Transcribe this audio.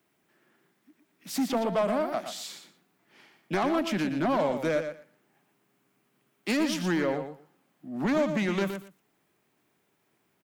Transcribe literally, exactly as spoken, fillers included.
See, it's all about us. Now, I want you to know that Israel will be lifted